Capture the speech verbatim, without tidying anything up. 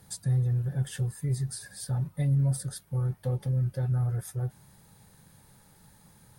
Staying in actual physics, some animals exploit total internal reflection.